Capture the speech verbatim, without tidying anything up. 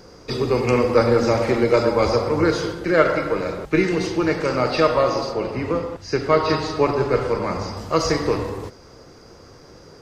Discută împreună cu Daniel Zanfir legat de baza progresului. Trei articole. Primul spune că în acea bază sportivă se face sport de performanță. Asta e tot.